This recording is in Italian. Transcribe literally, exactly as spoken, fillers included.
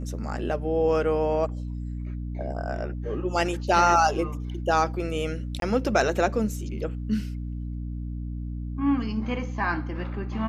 insomma il lavoro, ehm, l'umanità, Certo. l'eticità, quindi è molto bella, te la consiglio. Mm, interessante perché ultimamente